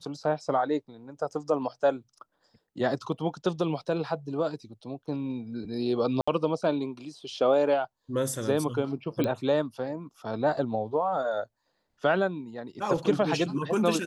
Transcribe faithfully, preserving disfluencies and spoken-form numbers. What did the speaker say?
لسه هيحصل عليك، لان انت هتفضل محتل. يعني انت كنت ممكن تفضل محتل لحد دلوقتي، كنت ممكن يبقى النهارده مثلا الانجليز في الشوارع مثلا، زي ما صح كنا بنشوف في صح. الافلام، فاهم؟ فلا الموضوع آه، فعلا يعني لا التفكير في وكنتش الحاجات دي ما بحس ان هو كنتش